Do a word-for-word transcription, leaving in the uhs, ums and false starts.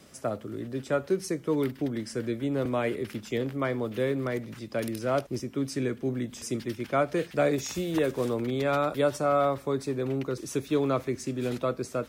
statului. Deci atât sectorul public să devină mai eficient, mai modern, mai digitalizat, instituțiile publice simplificate, dar și economia, viața forței de muncă să fie una flexibilă în toate statele